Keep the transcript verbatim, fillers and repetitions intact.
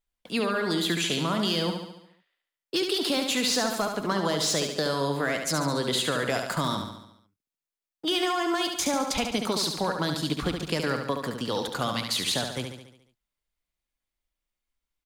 You're a loser, shame on you. You can catch yourself up at my website, though, over at Zama the Destroyer dot com. You know, I might tell Technical Support Monkey to put together a book of the old comics or something.